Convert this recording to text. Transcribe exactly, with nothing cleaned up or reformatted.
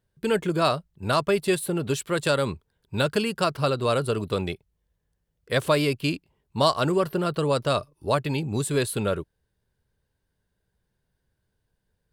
చెప్పినట్లుగా నాపై చేస్తున్న దుష్ప్రచారం నకిలీ ఖాతాల ద్వారా జరుగుతోంది. ఎఫ్ఐఏకి మా అనువర్తనా తరువాత వాటిని మూసివేస్తున్నారు.